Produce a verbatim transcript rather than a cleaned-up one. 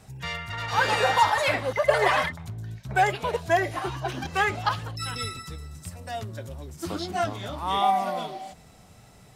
아니 아니 땡! 땡! 땡! 지금 상담 작업하고 있어요. 상담이요? 아. 예, 상담.